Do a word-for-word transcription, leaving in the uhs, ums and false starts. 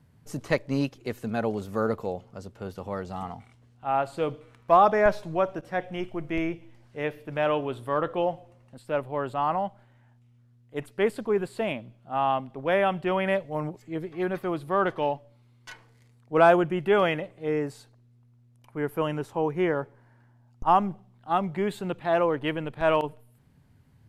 What's the technique if the metal was vertical as opposed to horizontal? Uh, so Bob asked what the technique would be if the metal was vertical instead of horizontal. It's basically the same. Um, the way I'm doing it, when, if, even if it was vertical, what I would be doing is, we are filling this hole here, I'm, I'm goosing the pedal or giving the pedal